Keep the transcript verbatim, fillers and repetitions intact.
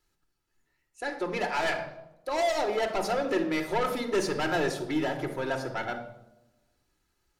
Exacto, mira, a ver, todavía pasaron del mejor fin de semana de su vida, que fue la semana